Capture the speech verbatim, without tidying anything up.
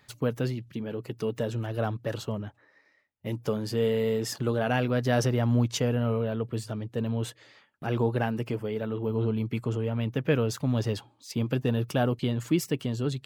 puertas y primero que todo te hace una gran persona. Entonces lograr algo allá sería muy chévere no lograrlo, pues también tenemos algo grande que fue ir a los Juegos Olímpicos obviamente, pero es como es eso, siempre tener claro quién fuiste, quién sos y